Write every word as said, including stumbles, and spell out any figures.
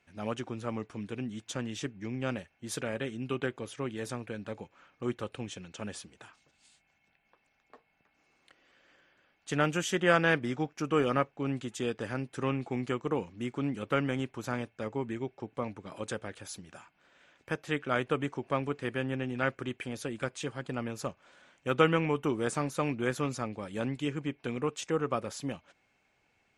나머지 군사물품들은 이천이십육 년에 이스라엘에 인도될 것으로 예상된다고 로이터 통신은 전했습니다. 지난주 시리아 내 미국 주도 연합군 기지에 대한 드론 공격으로 미군 여덟 명이 부상했다고 미국 국방부가 어제 밝혔습니다. 패트릭 라이더 미 국방부 대변인은 이날 브리핑에서 이같이 확인하면서 여덟 명 모두 외상성 뇌손상과 연기 흡입 등으로 치료를 받았으며